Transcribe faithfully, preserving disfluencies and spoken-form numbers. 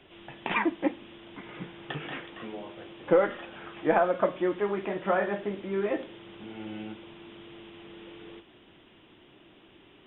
Kurt, you have a computer we can try the C P U in?